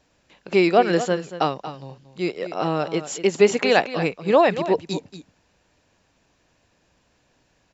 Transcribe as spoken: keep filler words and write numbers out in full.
Okay, you gotta listen. Oh, oh no. You uh, it's it's basically like, okay, you know when people eat,